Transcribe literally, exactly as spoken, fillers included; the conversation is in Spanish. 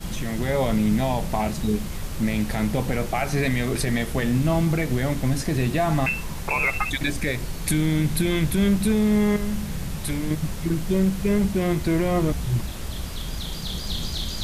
Weón, y no, parce, me encantó, pero parce, se me, se me fue el nombre, weón, ¿cómo es que se llama? Otra canción es que tun, tun, tun, tun, tun, tun, tun, tun, tun, tun.